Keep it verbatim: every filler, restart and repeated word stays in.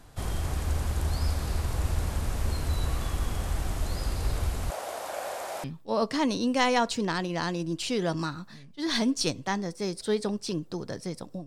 我看你应该要去哪里哪里，你去了吗？就是很简单的这追踪进度的这种问